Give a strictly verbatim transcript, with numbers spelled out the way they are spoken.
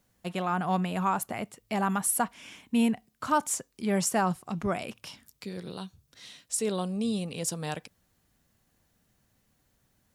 kaikilla on omia haasteita elämässä, niin cut yourself a break. Kyllä. Sillä on niin iso merkitys.